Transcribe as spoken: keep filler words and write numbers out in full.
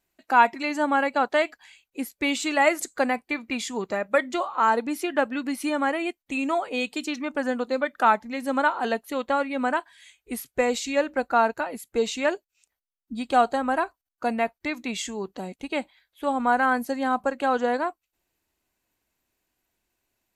Cartilage हमारा क्या होता है, एक स्पेशलाइज्ड कनेक्टिव टिश्यू होता है। बट जो आरबीसी और डब्ल्यूबीसी हमारे, ये तीनों एक ही चीज में प्रेजेंट होते हैं, बट कार्टिलेज हमारा अलग से होता है और ये हमारा स्पेशल प्रकार का स्पेशल ये क्या होता है, हमारा कनेक्टिव टिश्यू होता है। ठीक है, सो हमारा आंसर यहाँ पर क्या हो जाएगा,